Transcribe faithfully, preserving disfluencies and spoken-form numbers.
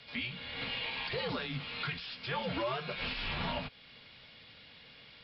Pele could still run a